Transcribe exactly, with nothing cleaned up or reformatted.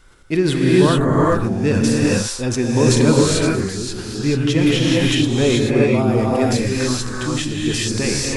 It is remarkable in this, as in most other sentences, the objection which is made whereby against the constitution of this state